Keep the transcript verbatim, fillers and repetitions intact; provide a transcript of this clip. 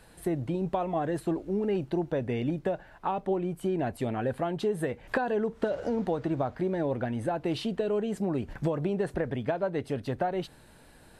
din palmaresul unei trupe de elită a Poliției Naționale franceze, care luptă împotriva crimei organizate și terorismului. Vorbim despre Brigada de Cercetare